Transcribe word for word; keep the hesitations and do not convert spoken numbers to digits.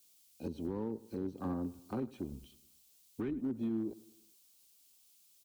as well as on iTunes. Rate, review,